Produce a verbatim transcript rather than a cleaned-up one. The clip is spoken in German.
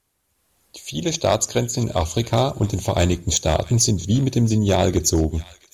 Viele Staatsgrenzen in Afrika und den Vereinigten Staaten sind wie mit dem Lineal gezogen.